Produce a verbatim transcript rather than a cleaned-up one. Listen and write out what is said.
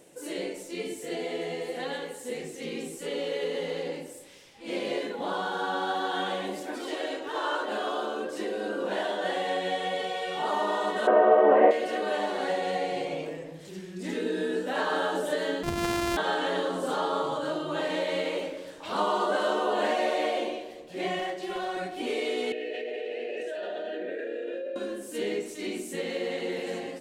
sixty-six, sixty-six. It winds from Chicago to L A, all the way to L A. Two thousand miles all the way, all the way. Get your keys on Route sixty-six.